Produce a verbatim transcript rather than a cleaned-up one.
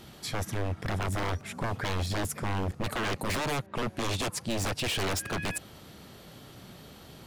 Siostrą prowadzę szkółkę jeździecką Mikołaj Kurzura, klub jeździecki Zacisze Jastkowiec.